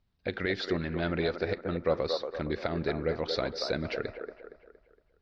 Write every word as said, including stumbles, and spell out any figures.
A gravestone in memory of the Hickman brothers can be found in Riverside Cemetery.